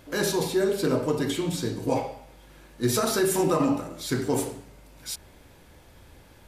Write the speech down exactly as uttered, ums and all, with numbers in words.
Essentiel, c'est la protection de ses droits. Et ça, c'est fondamental, c'est profond.